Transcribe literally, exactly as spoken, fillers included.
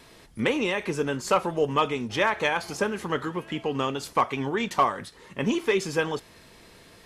Maniac is an insufferable mugging jackass descended from a group of people known as fucking retards, and he faces endless